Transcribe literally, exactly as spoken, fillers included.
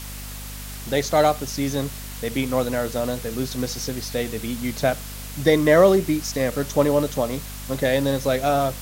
They start off the season, they beat Northern Arizona, they lose to Mississippi State, they beat U T E P. They narrowly beat Stanford, twenty-one to twenty. Okay, and then it's like, uh,